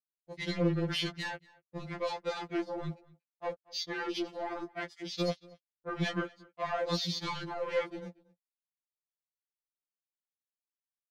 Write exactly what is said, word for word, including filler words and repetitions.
You know, never shit yet. Thinking about that, there's only upstairs, just all the extra stuff. Remember, alright, let's just go and go.